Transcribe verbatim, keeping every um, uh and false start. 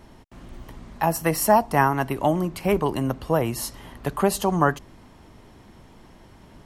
As they sat down at the only table in the place, the crystal merchant